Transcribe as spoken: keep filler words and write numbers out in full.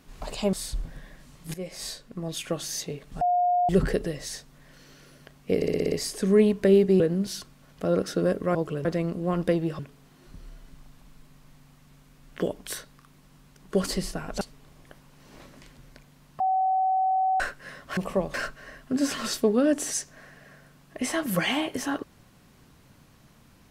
I came this monstrosity. Look at this. It is three baby goblins, by the looks of it, riding one baby hon. What? What is that? I'm cross. I'm just lost for words. Is that rare? Is that...